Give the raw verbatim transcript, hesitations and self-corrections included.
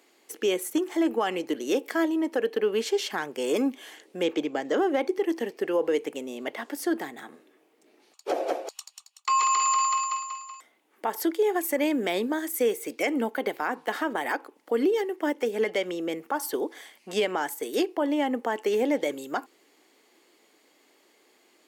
S B S Sinhala ගුවන්විදුලියේ කාලීන තොරතුරු විශේෂාංගයෙන් මේ පිළිබඳව වැඩිදුර තොරතුරු ඔබ වෙත ගෙනීමට අප සූදානම්. පසුගිය වසරේ මැයි මාසයේ සිට නොකඩවා දහ වරක් පොලි අනුපාත ඉහළ දැමීමෙන් පසු ගිය මාසයේ පොලි අනුපාත ඉහළ දැමීමක්